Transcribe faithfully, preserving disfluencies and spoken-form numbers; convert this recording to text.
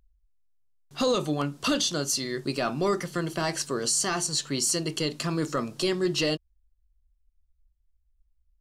Hello everyone, Punchnuts here. We got more confirmed facts for Assassin's Creed Syndicate coming from Gamergen.